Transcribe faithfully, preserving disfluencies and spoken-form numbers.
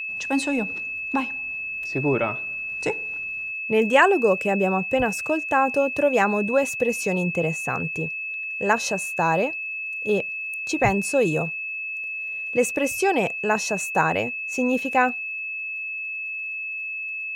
Ci penso io. Vai. Sicura? Sì. Nel dialogo che abbiamo appena ascoltato troviamo due espressioni interessanti. Lascia stare e ci penso io. L'espressione lascia stare significa